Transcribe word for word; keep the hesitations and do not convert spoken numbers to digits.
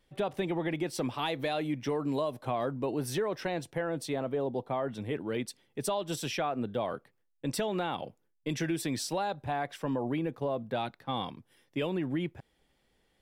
Up thinking we're going to get some high-value Jordan Love card, but with zero transparency on available cards and hit rates, it's all just a shot in the dark. Until now, introducing slab packs from arena club dot com, the only repack.